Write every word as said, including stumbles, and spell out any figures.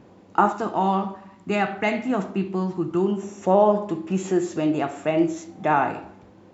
After all, there are plenty of people who don't fall to pieces when their friends die.